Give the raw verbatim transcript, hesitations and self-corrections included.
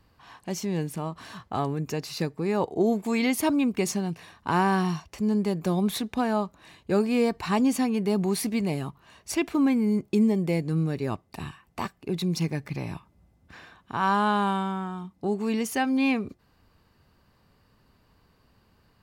하시면서 어, 문자 주셨고요. 오구일삼님께서는 아 듣는데 너무 슬퍼요. 여기에 반 이상이 내 모습이네요. 슬픔은 있는데 눈물이 없다. 딱 요즘 제가 그래요. 아 오구일삼님